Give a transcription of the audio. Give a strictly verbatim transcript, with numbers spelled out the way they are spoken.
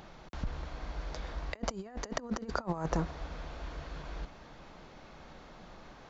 это я от этого далековато